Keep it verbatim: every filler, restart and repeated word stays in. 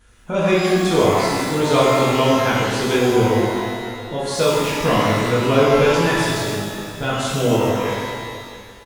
Her hatred to us is the result of long habits of ill will, of selfish pride, and of low pertinacity about small objects.